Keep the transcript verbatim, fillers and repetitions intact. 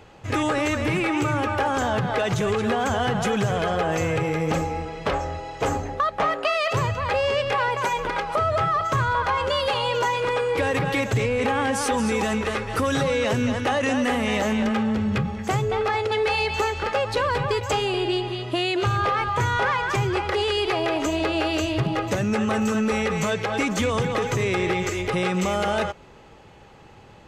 तू भी माता का झूला झुलाए, करके तेरा सुमिरन खुले अंतर नयन, तन मन में भक्ति ज्योत तेरी हे माता जलती रहे, तन मन में भक्ति ज्योत तेरी हे माता।